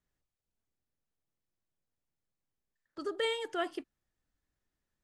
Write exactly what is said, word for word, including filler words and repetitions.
Tudo bem, eu tô aqui